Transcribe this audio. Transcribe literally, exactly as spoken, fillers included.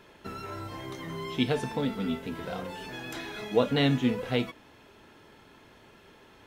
She has a point when you think about it. What Namjoon paid